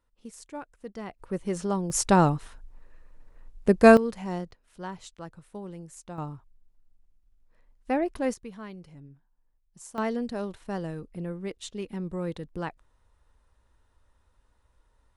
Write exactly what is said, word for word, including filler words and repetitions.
He struck the deck with his long staff. The gold head flashed like a falling star. Very close behind him, a silent old fellow in a richly embroidered black